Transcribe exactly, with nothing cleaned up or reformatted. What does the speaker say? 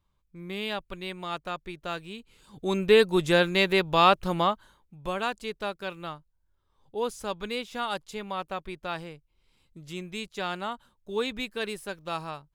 में अपने माता-पिता गी उं'दे गुजरने दे बाद थमां बड़ा चेता करनां। ओह् सभनें शा अच्छे माता-पिता हे जिं'दी चाह्‌ना कोई बी करी सकदा हा।